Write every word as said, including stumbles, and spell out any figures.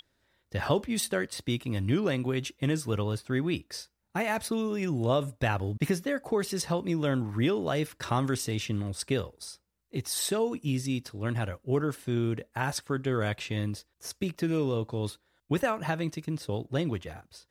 to help you start speaking a new language in as little as three weeks. I absolutely love Babbel because their courses help me learn real-life conversational skills. It's so easy to learn how to order food, ask for directions, speak to the locals without having to consult language apps.